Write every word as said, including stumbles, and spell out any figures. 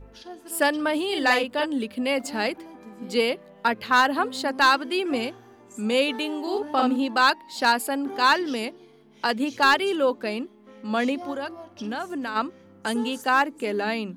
Sanamahi lichen लिखने छथि जे अठारहम शताब्दीमे मेइडिंगु पम्हीबाक शासनकालमे अधिकारी लोकनि मणिपुरक नव नाम अङ्गीकार कयलनि।